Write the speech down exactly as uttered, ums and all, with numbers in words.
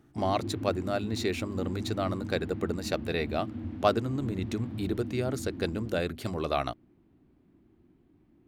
March പതിനാലിന് ശേഷം നിർമ്മിച്ചതാണെന്ന് കരുതപ്പെടുന്ന ശബ്ദരേഖ പതിനൊന്ന് മിനിറ്റും ഇരുപത്തിയാറ് സെക്കൻഡും ദൈർഘ്യമുള്ളതാണ്.